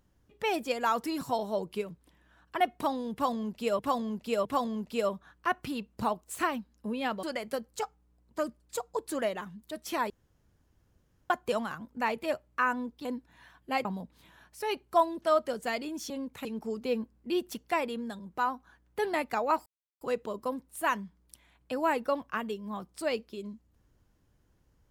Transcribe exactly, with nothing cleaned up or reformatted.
爬一个楼梯，呼呼叫，安尼砰砰叫，砰叫，砰叫，啊皮扑彩，有影无？出来都足，都足有出来啦，足惬意。北中红内底红建来项目，所以公道就在恁身身躯顶，你一届啉两包，转来甲我回报讲赞。诶，我会讲阿玲吼，最近